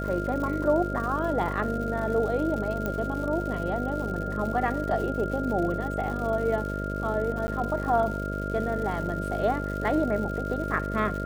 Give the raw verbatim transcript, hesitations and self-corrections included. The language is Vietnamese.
Thì cái móng ruốc đó là anh lưu ý giùm em, thì cái móng ruốc này á, nếu mà mình không có đánh kỹ thì cái mùi nó sẽ hơi hơi hơi không có thơm, cho nên là mình sẽ lấy giùm em một cái chén sạch ha.